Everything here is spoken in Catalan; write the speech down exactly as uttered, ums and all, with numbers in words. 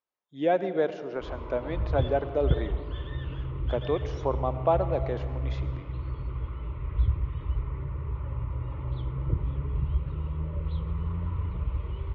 Hi ha diversos assentaments al llarg del riu, que tots formen part d'aquest municipi.